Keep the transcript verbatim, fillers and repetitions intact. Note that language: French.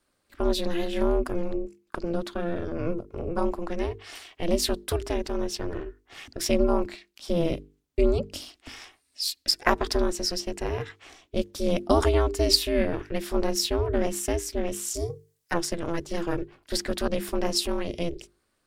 Dans une région comme, comme d'autres euh, banques qu'on connaît, elle est sur tout le territoire national. Donc c'est une banque qui est unique, appartenant à ses sociétaires, et qui est orientée sur les fondations, le S S, le S I. Alors c'est, on va dire, euh, tout ce qui est autour des fondations et, et